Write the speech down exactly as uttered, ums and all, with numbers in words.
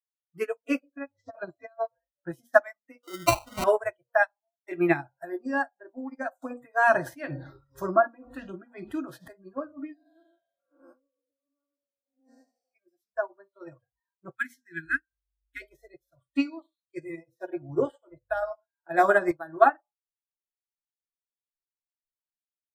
de lo extra que se ha planteado precisamente en una obra que está terminada. La Avenida República fue entregada recién, formalmente en dos mil veintiuno, se terminó el dos mil veintiuno. Necesita aumento de obra. Nos parece de verdad que hay que ser exhaustivos, que debe ser riguroso el Estado a la hora de evaluar